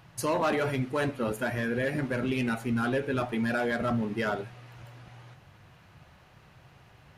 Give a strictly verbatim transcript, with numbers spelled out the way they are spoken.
Realizó varios encuentros de ajedrez en Berlín a finales de la Primera Guerra Mundial.